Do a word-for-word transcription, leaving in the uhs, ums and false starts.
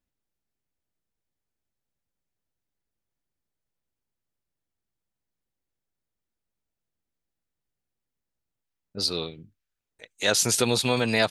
Also, erstens, da muss man mal Nerven